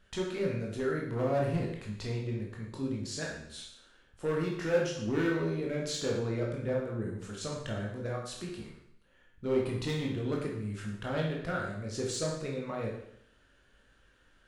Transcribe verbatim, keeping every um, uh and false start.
took in the very broad hint contained in the concluding sentence, for he trudged wearily and unsteadily up and down the room for some time without speaking, though he continued to look at me from time to time as if something in my